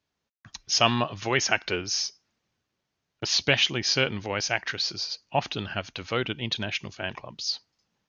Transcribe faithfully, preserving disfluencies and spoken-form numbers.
Some voice actors, especially certain voice actresses, often have devoted international fan clubs.